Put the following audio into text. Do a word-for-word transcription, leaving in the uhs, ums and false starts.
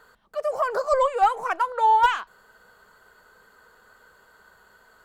ก็ทุกคนเขาก็รู้อยู่ว่าขวัญต้องดูอะ